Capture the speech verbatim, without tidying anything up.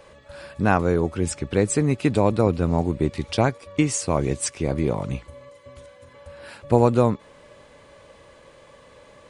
Naveo je ukrajinski predsjednik i dodao da mogu biti čak i sovjetski avioni. Povodom